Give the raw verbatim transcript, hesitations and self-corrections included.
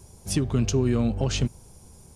ukończyło ją osiem